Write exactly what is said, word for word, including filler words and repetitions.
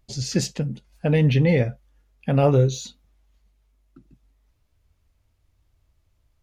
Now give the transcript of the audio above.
assistant, an engineer, and others.